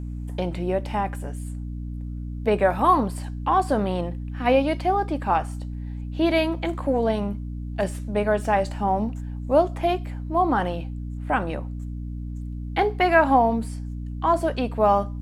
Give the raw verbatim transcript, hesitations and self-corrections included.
into your taxes. Bigger homes also mean higher utility cost. Heating and cooling a bigger sized home will take more money from you. And bigger homes also equal